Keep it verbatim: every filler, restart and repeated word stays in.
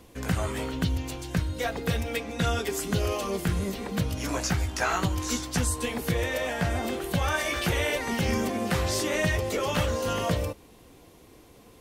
Got that McNuggets loving. You went to McDonald's? It just ain't fair. Why can't you share your